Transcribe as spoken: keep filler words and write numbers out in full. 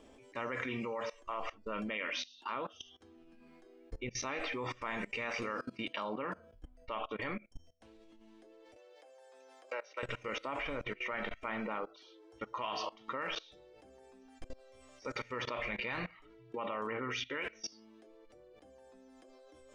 directly north of the mayor's house. Inside you'll find Gessler the Elder. Talk to him. That's like the first option, that you're trying to find out the cause of the curse. Select the first option again. What are river spirits?